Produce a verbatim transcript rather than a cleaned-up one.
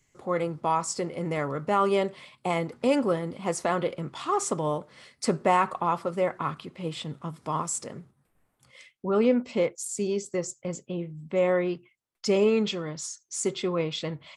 supporting Boston in their rebellion, and England has found it impossible to back off of their occupation of Boston. William Pitt sees this as a very dangerous situation